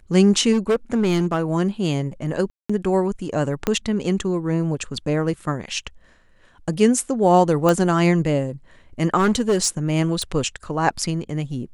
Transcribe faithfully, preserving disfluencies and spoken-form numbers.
Ling Chu gripped the man by one hand and opening the door with the other, pushed him into a room which was barely furnished. Against the wall there was an iron bed, and onto this the man was pushed, collapsing in a heap.